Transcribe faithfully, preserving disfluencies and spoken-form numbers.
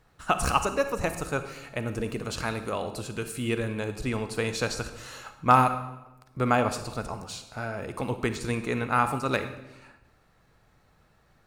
gaat het net wat heftiger en dan drink je er waarschijnlijk wel tussen de vier en uh, driehonderdtweeënzestig. Maar bij mij was het toch net anders. Uh, ik kon ook binge drinken in een avond alleen.